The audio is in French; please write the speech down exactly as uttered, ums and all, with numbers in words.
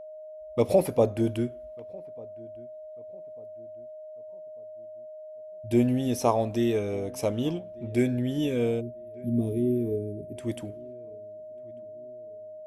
Bah pourquoi on fait pas deux deux? Deux nuits et ça rendait euh, que ça mille. Deux nuits, euh, il marée euh, et tout et tout.